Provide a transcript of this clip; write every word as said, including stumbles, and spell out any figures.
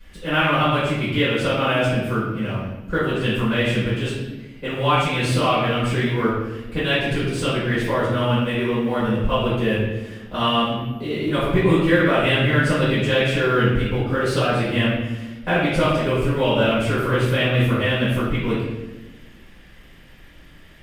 And I don't know how much you could give us. I'm not asking for, you know, privileged information, but just in watching his saga, and I'm sure you were connected to it to some degree as far as knowing maybe a little more than the public did. Um, you know, for people who cared about him, hearing some of the conjecture and people criticizing him, had to be tough to go through all that, I'm sure, for his family, for him, and for people